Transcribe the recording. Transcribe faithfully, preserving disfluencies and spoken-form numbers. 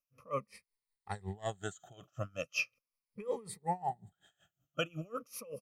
approach. I love this quote from Mitch. Bill is wrong, but he worked so